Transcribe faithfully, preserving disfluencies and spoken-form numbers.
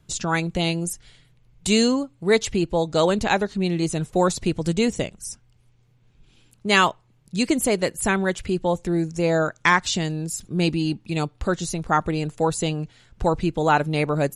destroying things. Do rich people go into other communities and force people to do things? Now, you can say that some rich people, through their actions, maybe, you know, purchasing property and forcing poor people out of neighborhoods,